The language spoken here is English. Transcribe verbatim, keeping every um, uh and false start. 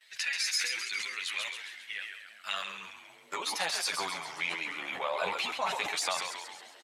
It tastes the same with Uber as well. Yeah. Um, those tests are going really, really well, and people I think are starting